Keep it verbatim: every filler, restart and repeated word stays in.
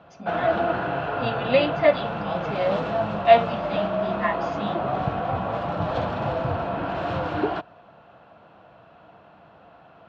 He related in detail everything he had seen.